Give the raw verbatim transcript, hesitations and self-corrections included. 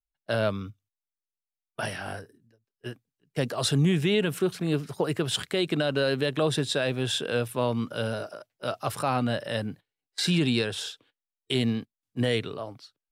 Um, maar ja, kijk, als er nu weer een vluchtelingen... Goh, ik heb eens gekeken naar de werkloosheidscijfers uh, van uh, uh, Afghanen en Syriërs in Nederland.